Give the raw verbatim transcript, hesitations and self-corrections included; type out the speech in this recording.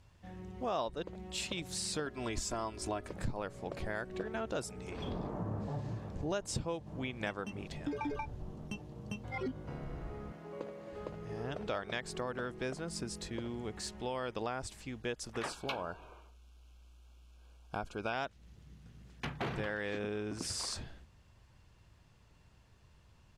Well, the Chief certainly sounds like a colorful character, now doesn't he? Let's hope we never meet him. And our next order of business is to explore the last few bits of this floor. After that, there is